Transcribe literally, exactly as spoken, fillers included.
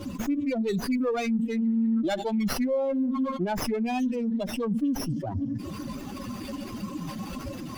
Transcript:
principios del siglo veinte, la Comisión Nacional de Educación Física.